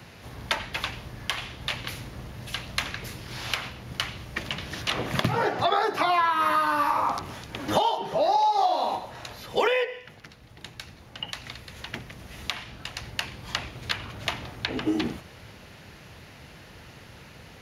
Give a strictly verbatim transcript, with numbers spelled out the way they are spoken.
아메타! 호! 소리!